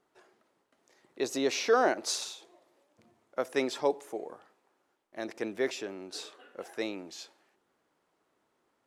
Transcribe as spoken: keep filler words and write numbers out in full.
is the assurance of things hoped for and the convictions of things